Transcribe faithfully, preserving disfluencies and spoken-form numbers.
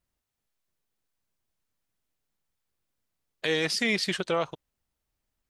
Eh, sí, sí, yo trabajo.